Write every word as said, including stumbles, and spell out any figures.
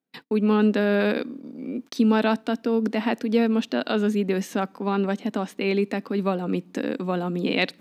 úgymond ö, kimaradtatok, de hát ugye most az az időszak van, vagy hát azt élitek, hogy valamit ö, valamiért